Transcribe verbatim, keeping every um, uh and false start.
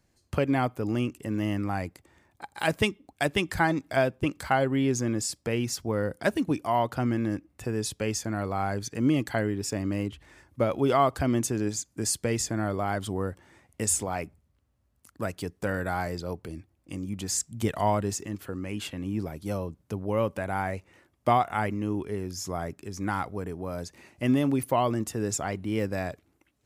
putting out the link, and then like I think I think kind I think Kyrie is in a space where I think we all come into this space in our lives, and me and Kyrie are the same age, but we all come into this this space in our lives where it's like like your third eye is open, and you just get all this information, and you like, yo, the world that I thought I knew is like is not what it was. And then we fall into this idea that